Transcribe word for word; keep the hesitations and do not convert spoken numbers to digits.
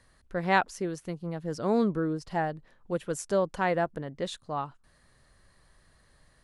Perhaps he was thinking of his own bruised head, which was still tied up in a dishcloth.